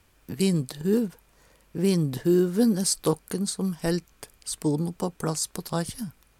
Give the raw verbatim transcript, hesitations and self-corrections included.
Vindhuv. Vindhuven er stokken som helt sponer på plass på taket.